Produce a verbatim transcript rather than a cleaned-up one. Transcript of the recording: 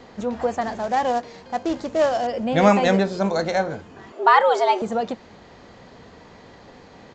jumpa sanak saudara. Tapi kita uh, nenek memang saya... yang biasa sambut kat K L ke? Baru je lagi sebab kita